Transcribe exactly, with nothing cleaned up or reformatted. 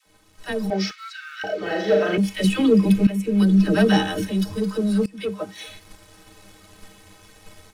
pas grand-chose dans la vie à part l'équitation. Donc quand on passait le mois d'août là-bas, bah fallait trouver de quoi nous occuper, quoi.